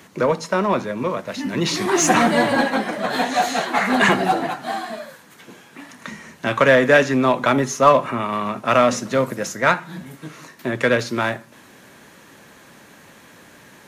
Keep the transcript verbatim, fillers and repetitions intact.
で落ちたのを全部私のにしました。これはユダヤ人のがめつさを表すジョークですが、兄弟姉妹、